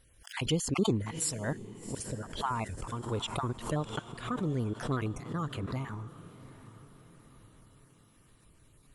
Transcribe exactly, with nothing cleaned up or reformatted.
"I just mean that, sir," was the reply, upon which Gaunt felt uncommonly inclined to knock him down.